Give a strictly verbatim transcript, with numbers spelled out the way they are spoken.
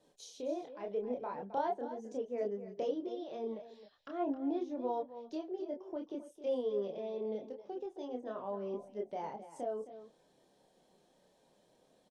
shit, I've been hit by a bus, I'm supposed to take care of this baby, and I'm miserable. Give me the quickest thing, and the quickest thing is not always the best. So